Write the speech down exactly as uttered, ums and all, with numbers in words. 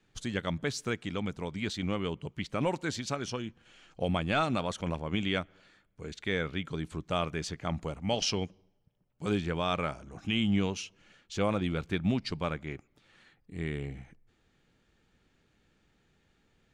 Costilla Campestre, kilómetro diecinueve, autopista norte. Si sales hoy o mañana, vas con la familia, pues qué rico disfrutar de ese campo hermoso. Puedes llevar a los niños, se van a divertir mucho para que eh,